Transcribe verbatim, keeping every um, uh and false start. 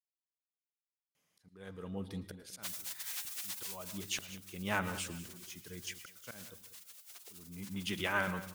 Sembrerebbero molto interessanti. Il titolo a dieci anni keniano sul dodici tredici per cento, quello nigeriano